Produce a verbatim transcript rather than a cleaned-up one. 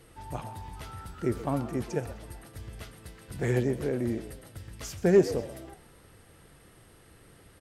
Wow, they found it uh, very, very special.